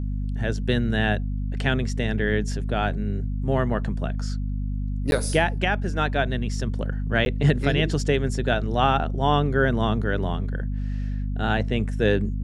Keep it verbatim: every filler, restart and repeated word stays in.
has been that accounting standards have gotten more and more complex. Yes. Ga- GAAP has not gotten any simpler, right? And financial mm-hmm. statements have gotten lo- longer and longer and longer. Uh, I think the